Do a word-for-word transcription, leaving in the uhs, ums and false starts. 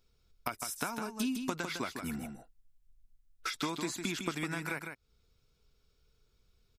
отстала и подошла к нему. «Что ты спишь под виноградом?»